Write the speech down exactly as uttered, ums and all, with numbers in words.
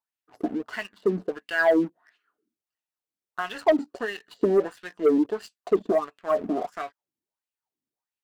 set the intention for the day. I just wanted to share this with you, just to show and point for yourself.